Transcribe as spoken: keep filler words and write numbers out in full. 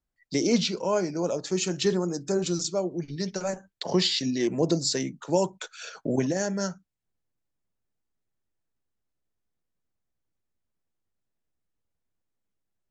لاي جي اي اللي هو الارتفيشال جينيرال انتليجنس بقى، واللي انت بقى تخش لموديل زي كروك ولاما.